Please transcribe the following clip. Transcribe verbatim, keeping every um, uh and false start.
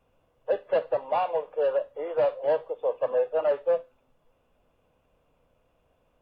cid kasta maamulkeeda iyada hoos kasoo samaysanayso